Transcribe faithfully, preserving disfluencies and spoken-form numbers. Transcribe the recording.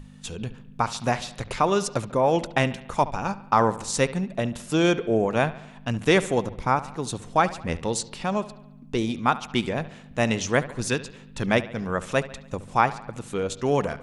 but that the colours of gold and copper are of the second and third order, and therefore the particles of white metals cannot be much bigger than is requisite to make them reflect the white of the first order.